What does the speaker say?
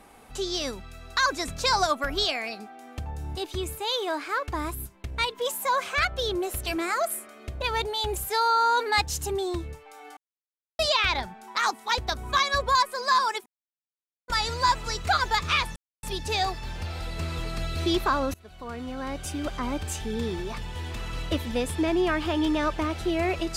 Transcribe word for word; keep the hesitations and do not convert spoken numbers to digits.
to you. I'll just chill over here and... If you say you'll help us, I'd be so happy, Mister Mouse. It would mean so much to me. Be at him! I'll fight the final boss alone if my lovely Compa asks me to! He follows the formula to a T. If this many are hanging out back here, it